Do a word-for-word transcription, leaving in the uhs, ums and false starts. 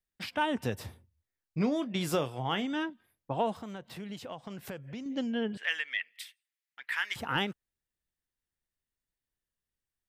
gestaltet. Nun, diese Räume brauchen natürlich auch ein verbindendes Element. Man kann nicht ein